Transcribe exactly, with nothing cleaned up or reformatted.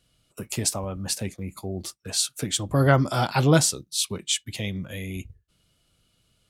that Keir Starmer mistakenly called this fictional program uh, Adolescence, which became a